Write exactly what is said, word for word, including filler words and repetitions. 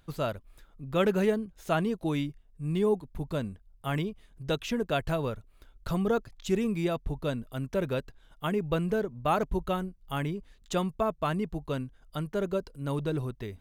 नुसार गढ़गयन सानिकोई निओग फुकन आणि दक्षिण काठावर खमरक चिरिंगिया फुकन अंतर्गत आणि बंदर बारफुकान आणि चंपा पानिपुकन अंतर्गत नौदल होते.